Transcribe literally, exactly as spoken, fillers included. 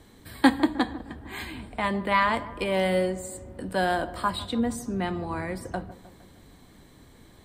And that is the posthumous memoirs of